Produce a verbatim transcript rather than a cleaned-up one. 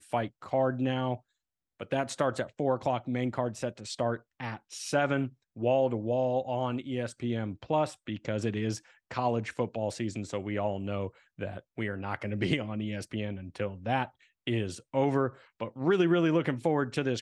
fight card now, but that starts at four o'clock. Main card set to start at seven, wall to wall on E S P N Plus, because it is college football season. So we all know that we are not going to be on E S P N until that is over, but really, really looking forward to this